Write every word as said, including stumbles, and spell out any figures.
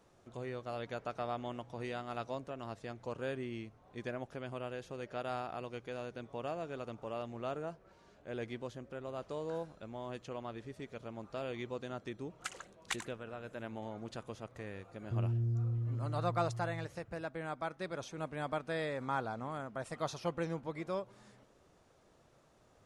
Cogido, cada vez que atacábamos nos cogían a la contra, nos hacían correr y, y tenemos que mejorar eso de cara a lo que queda de temporada, que la temporada es muy larga. El equipo siempre lo da todo, hemos hecho lo más difícil, que es remontar. El equipo tiene actitud, sí que es verdad que tenemos muchas cosas que, que mejorar. No, no ha tocado estar en el césped en la primera parte, pero sí una primera parte mala, ¿no? Me parece que os ha sorprendido un poquito